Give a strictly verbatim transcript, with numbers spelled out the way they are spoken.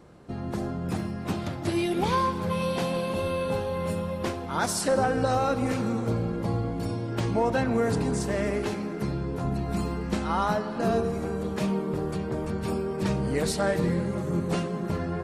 Do you love me? I said I love you more than words can say. I love you, yes I do.